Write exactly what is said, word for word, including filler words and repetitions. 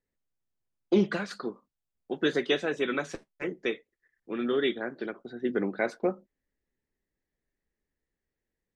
Un casco. Uh, pensé que ibas a decir un aceite, un lubricante, una cosa así, pero un casco.